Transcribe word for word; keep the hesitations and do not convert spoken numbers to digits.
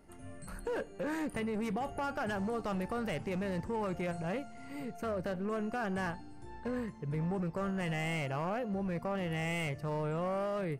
Thanh niên Huy bóp quá các bạn ạ, mua toàn mấy con rẻ tiền bây giờ thua rồi kìa. Đấy, sợ thật luôn các bạn ạ. Để mình mua mấy con này nè, đó, mua mấy con này nè. Trời ơi,